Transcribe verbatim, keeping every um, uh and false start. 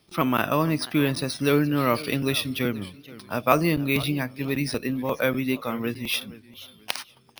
From my own experience as learner of English and German, I value engaging activities that involve everyday conversation.